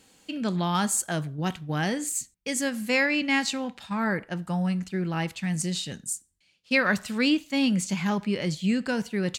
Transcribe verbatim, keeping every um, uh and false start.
The loss of what was is a very natural part of going through life transitions. Here are three things to help you as you go through a